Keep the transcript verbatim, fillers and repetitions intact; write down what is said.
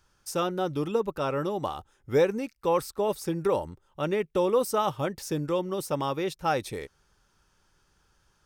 ના દુર્લભ કારણોમાં Wernicke Korsakoff syndrome અને ટોલોસા હન્ટ સિન્ડ્રોમનો સમાવેશ થાય છે.